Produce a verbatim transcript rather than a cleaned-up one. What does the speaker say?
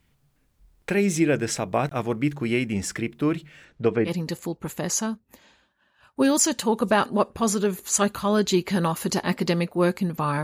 Trei zile de sabat a vorbit cu ei din scripturi, dovedi... Getting to full professor. We also talk about what positive psychology can offer to academic work environments.